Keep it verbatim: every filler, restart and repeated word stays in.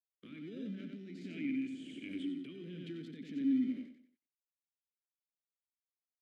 I will happily sell you this, as you don't have jurisdiction in New York.